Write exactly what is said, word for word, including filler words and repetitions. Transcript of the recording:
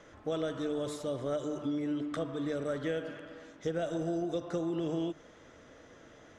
والأجر والصفاء من قبل الرجب هباؤه وكونه